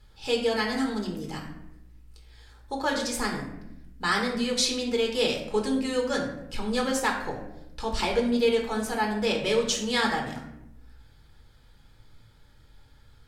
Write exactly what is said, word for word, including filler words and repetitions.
해결하는 학문입니다. 호컬 주지사는 많은 뉴욕 시민들에게 고등교육은 경력을 쌓고 더 밝은 미래를 건설하는 데 매우 중요하다며